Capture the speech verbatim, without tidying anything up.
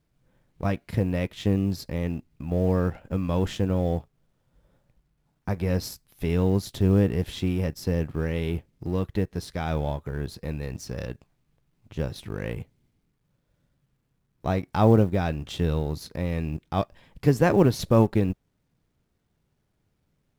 like connections and more emotional, I guess, feels to it if she had said Rey, looked at the Skywalkers, and then said, just Rey. Like, I would have gotten chills, and because that would have spoken